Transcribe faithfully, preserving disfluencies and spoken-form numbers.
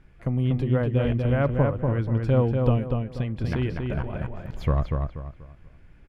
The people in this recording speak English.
Can we integrate that into our product? Whereas Mattel don't, don't seem to see it that way. That's right. That's right. That's right.